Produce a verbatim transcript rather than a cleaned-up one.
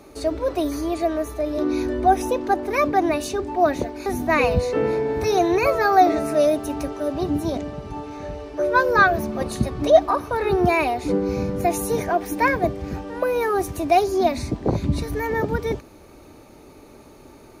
Що буде їжа на столі, бо всі потреби наші Боже. Знаєш, ти не залишиш своїх діток у біді. Хвала, Господь, що ти охороняєш, за всіх обставин милості даєш, що з нами буде